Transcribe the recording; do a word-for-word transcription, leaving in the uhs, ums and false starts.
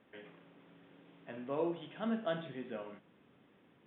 And lo, he cometh unto his own,